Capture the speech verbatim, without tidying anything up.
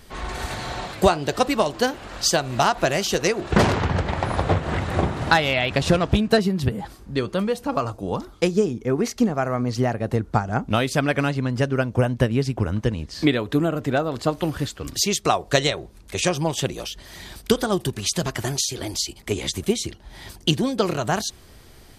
Quan de cop i volta se'n va aparèixer Déu. Ai, ai, ai, que això no pinta gens bé. Déu també estava a la cua? Ei, ei, heu vist quina barba més llarga té el pare? Noi, sembla que no hagi menjat durant quaranta dies i quaranta nits. Mireu, té una retirada al Charlton Heston. Sisplau, calleu, que això és molt seriós. Tota l'autopista va quedar en silenci, que ja és difícil. I d'un dels radars